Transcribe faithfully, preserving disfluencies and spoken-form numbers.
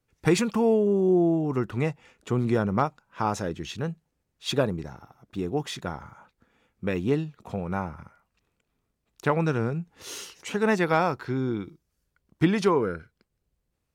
패션토를 통해 존귀한 음악 하사해 주시는 시간입니다. 비의 곡 시간, 매일 코너. 자, 오늘은 최근에 제가 그 빌리 조엘